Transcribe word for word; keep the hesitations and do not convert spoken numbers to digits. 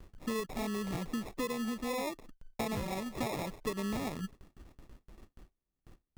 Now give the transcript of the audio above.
He will tell me has he stood in his word, and I have stood in mine.